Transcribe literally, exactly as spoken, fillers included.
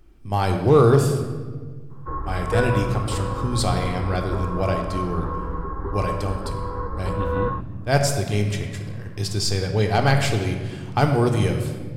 my worth, my identity comes from whose I am rather than what I do or what I don't do, right? Mm-hmm. That's the game changer there, is to say that, wait, I'm actually, I'm worthy of